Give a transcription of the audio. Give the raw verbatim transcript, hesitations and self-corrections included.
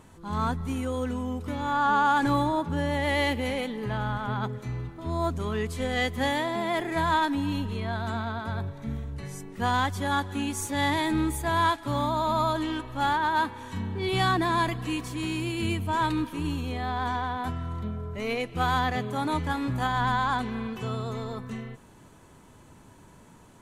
Addio Lugano bella, o dolce terra mia, scacciati senza colpa, gli anarchici van via e partono cantando